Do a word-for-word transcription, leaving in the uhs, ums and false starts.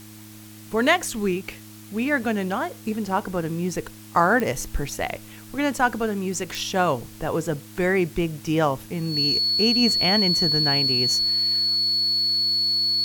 For next week, we are going to not even talk about a music artist per se. We're going to talk about a music show that was a very big deal in the eighties and into the nineties.